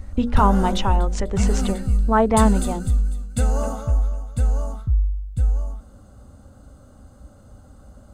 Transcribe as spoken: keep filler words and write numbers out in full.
"Be calm, my child," said the sister. "Lie down again."